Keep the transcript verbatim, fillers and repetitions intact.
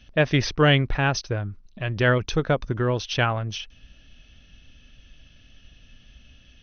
Effie sprang past them, and Darrow took up the girl's challenge.